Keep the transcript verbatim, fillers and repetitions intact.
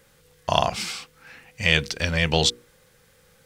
off. It enables